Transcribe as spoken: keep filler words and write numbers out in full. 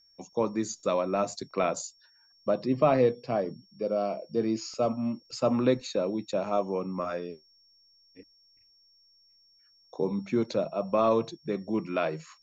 Of course, this is our last class. But if I had time, there are there is some some lecture which I have on my computer about the good life.